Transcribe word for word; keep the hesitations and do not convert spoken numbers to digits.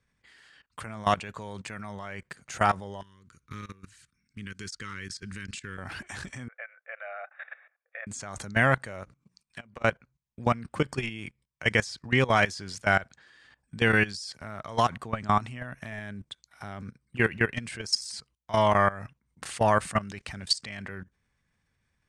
chronological journal-like travelogue of, you know, this guy's adventure in in, in, uh, in South America. But one quickly, I guess, realizes that there is uh, a lot going on here, and um, your your interests are far from the kind of standard